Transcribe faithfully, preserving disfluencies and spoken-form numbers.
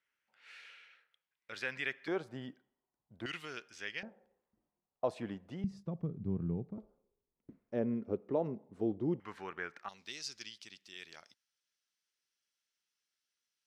Er zijn directeurs die durven zeggen, als jullie die stappen doorlopen en het plan voldoet bijvoorbeeld aan deze drie criteria,